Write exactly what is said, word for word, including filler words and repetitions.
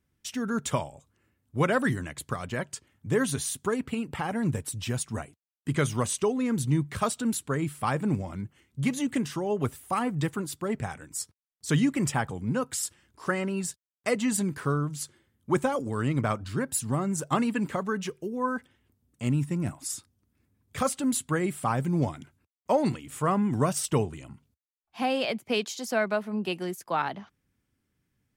Or tall. Whatever your next project, there's a spray paint pattern that's just right. Because Rust-Oleum's new Custom Spray five in one gives you control with five different spray patterns. So you can tackle nooks, crannies, edges, and curves without worrying about drips, runs, uneven coverage, or anything else. Custom Spray five in one. Only from Rust-Oleum. Hey, it's Paige DeSorbo from Giggly Squad.